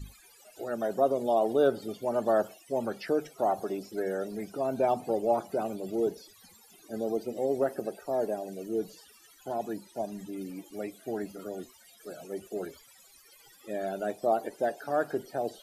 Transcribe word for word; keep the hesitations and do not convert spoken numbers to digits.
where my brother-in-law lives is one of our former church properties there, and we've gone down for a walk down in the woods, and there was an old wreck of a car down in the woods, probably from the late forties or early, yeah, late forties. And I thought, if that car could tell